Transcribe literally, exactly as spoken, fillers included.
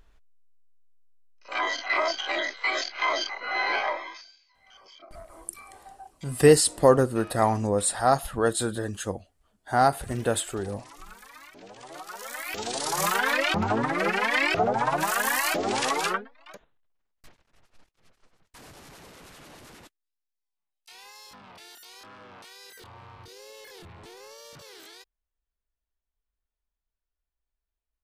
This part of the town was half residential, half industrial.